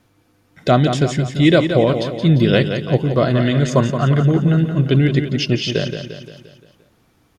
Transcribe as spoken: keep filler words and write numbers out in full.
Damit verfügt jeder Port indirekt auch über eine Menge von angebotenen und benötigten Schnittstellen.